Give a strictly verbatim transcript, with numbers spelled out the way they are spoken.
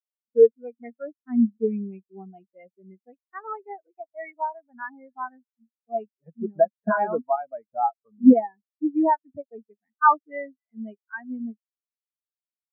So it's like my first time doing like one like this, and it's like kind of like a like a Harry Potter, but not Harry Potter. Like that's, you know, that's kind of the vibe I got from it. Yeah, because you have to pick like different houses, and like I'm in like